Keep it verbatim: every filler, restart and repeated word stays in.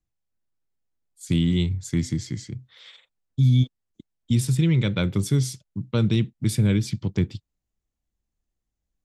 Sí, sí, sí, sí, sí. Y, y esta serie me encanta. Entonces, planteé escenarios hipotéticos.